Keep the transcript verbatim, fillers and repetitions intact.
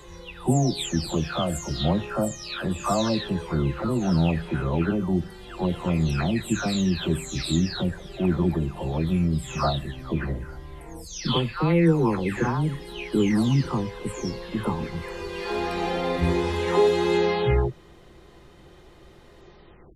Tu svoj carskog moćka, prespavajte svoju prvu noć u Beogradu u otvorenju najčitaniji srpski pisac u drugoj polovini dvadesetog veka. Došao je u ovaj grad i u njom postati dom.